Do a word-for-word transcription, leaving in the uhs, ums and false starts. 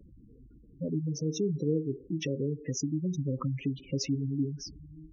But it is also interact with each other, facilities of our country as human beings.